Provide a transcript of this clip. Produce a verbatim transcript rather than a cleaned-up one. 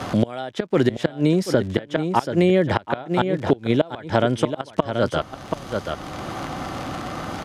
मळाच्या प्रदेशांनी सध्याच्या आग्नेय ढाका आणि कोमिला वाठारांचो आस्पाव जाता.